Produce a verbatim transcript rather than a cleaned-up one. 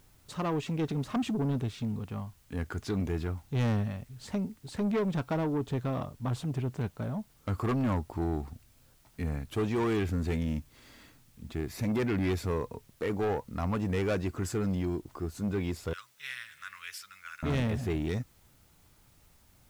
살아오신 게 지금 삼십오 년 되신 거죠. 예, 그쯤 되죠. 예, 생, 생경 작가라고 제가 말씀드려도 될까요? 아, 그럼요. 그, 예, 조지 오웰 선생이 이제 생계를 위해서 빼고 나머지 네 가지 글 쓰는 이유 그 쓴 적이 있어요. 예, 나는 왜 쓰는가라는 예. 에세이에.